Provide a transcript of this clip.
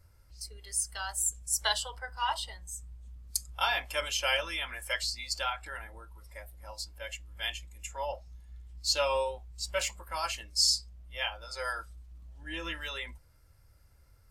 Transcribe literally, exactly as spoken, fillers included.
to discuss special precautions. Hi, I'm Kevin Shiley. I'm an infectious disease doctor, and I work with Catholic Health's Infection Prevention Control. So, special precautions, yeah, those are really, really important.